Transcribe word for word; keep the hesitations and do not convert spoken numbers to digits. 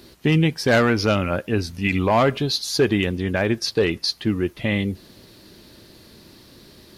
Phoenix, Arizona is the largest city in the United States to retain